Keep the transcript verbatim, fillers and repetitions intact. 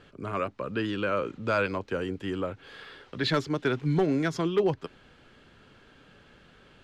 när han rappar. Det gillar jag, där är något jag inte gillar. Och det känns som att det är rätt många som låter.